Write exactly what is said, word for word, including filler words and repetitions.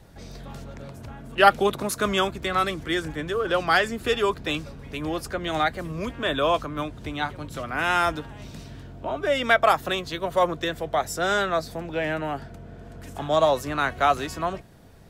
de acordo com os caminhões que tem lá na empresa, entendeu? Ele é o mais inferior que tem. Tem outros caminhões lá que é muito melhor, caminhão que tem ar-condicionado. Vamos ver aí mais pra frente, aí, conforme o tempo for passando, nós fomos ganhando uma, uma moralzinha na casa aí, senão não...